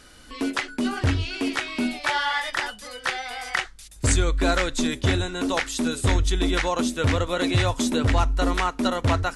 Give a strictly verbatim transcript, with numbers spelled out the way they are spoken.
Все, короче, kelini topishdi, sovchiliga borishdi, bir-biriga yoqishdi, battir mattir pataq